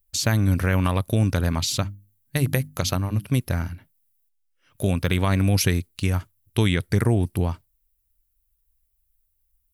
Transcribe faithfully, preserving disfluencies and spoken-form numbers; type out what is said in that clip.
sängyn reunalla kuuntelemassa, ei Pekka sanonut mitään. Kuunteli vain musiikkia, tuijotti ruutua.